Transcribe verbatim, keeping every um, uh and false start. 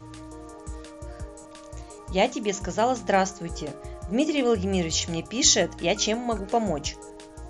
Я тебе сказала здравствуйте. Дмитрий Владимирович мне пишет, я чем могу помочь?